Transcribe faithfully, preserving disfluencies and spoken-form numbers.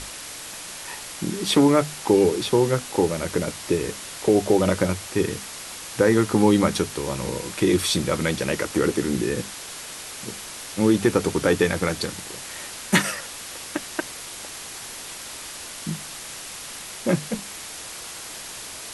小学校、小学校がなくなって、高校がなくなって、大学も今ちょっとあの、経営不振で危ないんじゃないかって言われてるんで、置いてたとこ大体なくなっちゃうんで。